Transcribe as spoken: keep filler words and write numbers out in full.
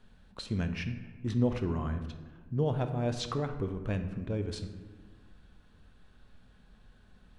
You mention is not arrived, nor have I a scrap of a pen from Davison.